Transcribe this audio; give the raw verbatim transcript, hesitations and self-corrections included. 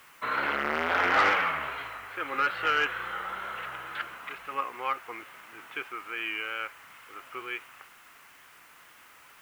Same on this side, just a little mark on the, the tooth of the, uh, of the pulley.